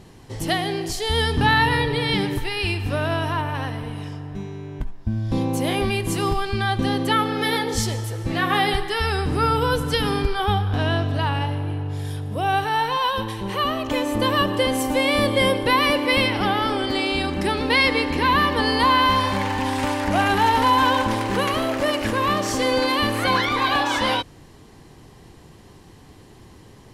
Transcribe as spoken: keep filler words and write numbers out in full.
Tension burning, fever high. Take me to another dimension. Tonight the rules do not apply. Whoa, I can't stop this feeling, baby. Only you can maybe come alive. Whoa, we'll be crashing, let's